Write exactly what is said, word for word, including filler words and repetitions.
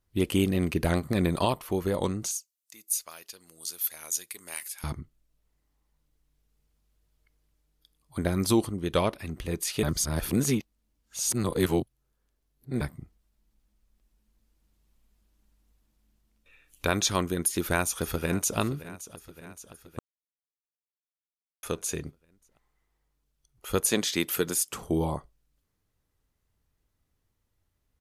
Wir gehen in Gedanken an den Ort, wo wir uns die zweite Mose-Verse gemerkt haben. Und dann suchen wir dort ein Plätzchen am Seifen Sie Snoevo Nacken. Dann schauen wir uns die Versreferenz an. vierzehn. vierzehn steht für das Tor.